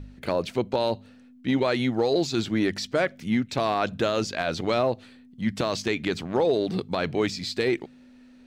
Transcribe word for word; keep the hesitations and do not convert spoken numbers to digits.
College football, B Y U rolls as we expect. Utah does as well. Utah State gets rolled by Boise State.